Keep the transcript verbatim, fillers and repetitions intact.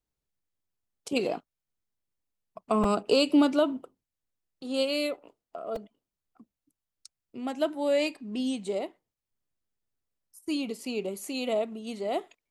ठीक है। अ, एक मतलब ये अ, मतलब वो एक बीज है। सीड सीड है, सीड है, बीज है।